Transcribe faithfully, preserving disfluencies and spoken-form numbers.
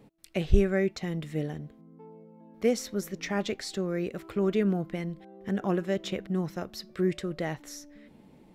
a hero turned villain. This was the tragic story of Claudia Maupin and Oliver Chip Northup's brutal deaths.